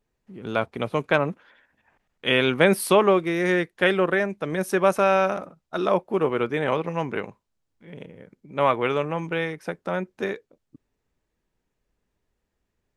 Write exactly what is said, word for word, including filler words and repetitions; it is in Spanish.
las que no son canon. El Ben Solo, que es Kylo Ren, también se pasa al lado oscuro, pero tiene otro nombre. Po. Eh, no me acuerdo el nombre exactamente.